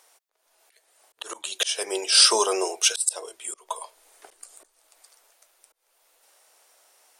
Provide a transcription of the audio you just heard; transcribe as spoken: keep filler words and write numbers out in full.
Drugi krzemień szurnął przez całe biurko.